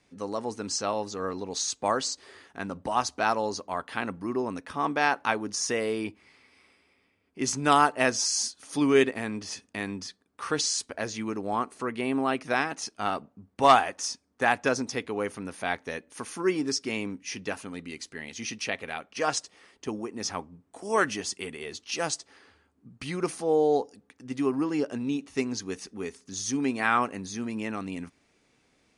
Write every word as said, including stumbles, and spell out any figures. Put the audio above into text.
the levels themselves are a little sparse, and the boss battles are kind of brutal, and the combat, I would say, is not as fluid and and crisp as you would want for a game like that. Uh, but that doesn't take away from the fact that for free, this game should definitely be experienced. You should check it out just to witness how gorgeous it is. Just beautiful. They do a really a neat things with with zooming out and zooming in on the environment.